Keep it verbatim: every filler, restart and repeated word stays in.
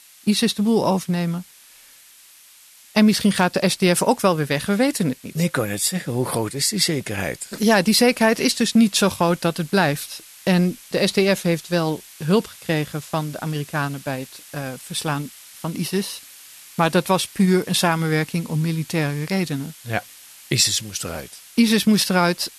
ISIS de boel overnemen. En misschien gaat de S D F ook wel weer weg. We weten het niet. Nee, ik kan net zeggen. Hoe groot is die zekerheid? Ja, die zekerheid is dus niet zo groot dat het blijft. En de S D F heeft wel hulp gekregen van de Amerikanen bij het uh, verslaan van ISIS. Maar dat was puur een samenwerking om militaire redenen. Ja, ISIS moest eruit. ISIS moest eruit.